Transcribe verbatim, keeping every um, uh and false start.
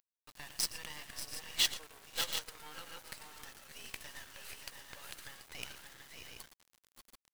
akár az öreg, az őskorú, dagadó lovak ültek a végtelenbe fénylő part mentén.